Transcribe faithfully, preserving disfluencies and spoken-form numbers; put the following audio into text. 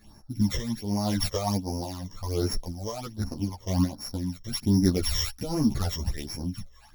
You can change the line styles, the line colors, a lot of different little format things. This can give us stunning presentations